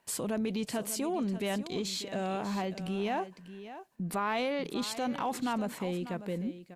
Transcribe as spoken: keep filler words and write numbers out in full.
oder Meditation, während ich äh, halt gehe, weil ich dann aufnahmefähiger bin.